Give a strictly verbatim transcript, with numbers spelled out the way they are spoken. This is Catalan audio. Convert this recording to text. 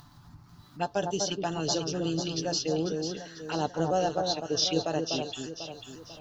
Va participar en els Jocs Olímpics de Seül a la prova de persecució per equips.